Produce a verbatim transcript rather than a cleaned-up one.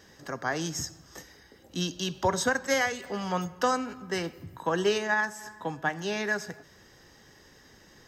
nuestro país. Y, y por suerte hay un montón de colegas, compañeros